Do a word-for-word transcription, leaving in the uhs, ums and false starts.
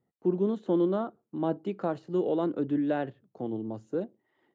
Kurgunun sonuna maddi karşılığı olan ödüller konulması,